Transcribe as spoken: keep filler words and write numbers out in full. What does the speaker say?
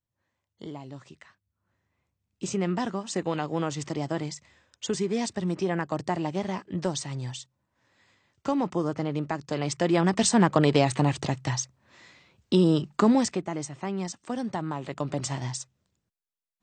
La lógica. Y sin embargo, según algunos historiadores, sus ideas permitieron acortar la guerra dos años. ¿Cómo pudo tener impacto en la historia una persona con ideas tan abstractas? ¿Y cómo es que tales hazañas fueron tan mal recompensadas?